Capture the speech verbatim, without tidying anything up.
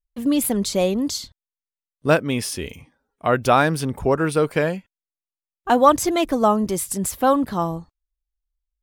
Give me some change. Let me see. Are dimes and quarters okay? I want to make a long-distance phone call.